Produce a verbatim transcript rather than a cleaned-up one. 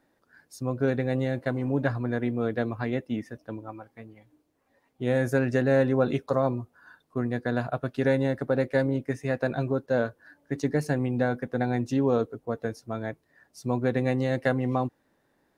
Semoga dengannya kami mudah menerima dan menghayati serta mengamalkannya. Ya Zal Jalali wal Ikram, kurniakanlah apa kiranya kepada kami kesihatan anggota, kecergasan minda, ketenangan jiwa, kekuatan semangat. Semoga dengannya kami mampu